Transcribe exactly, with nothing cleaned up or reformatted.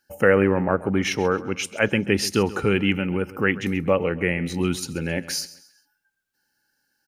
fairly remarkably short, which I think they still could, even with great Jimmy Butler games, lose to the Knicks.